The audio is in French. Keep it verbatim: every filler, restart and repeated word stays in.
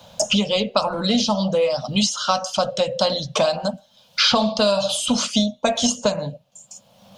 Inspiré par le légendaire Nusrat Fateh Ali Khan, chanteur soufi pakistanais.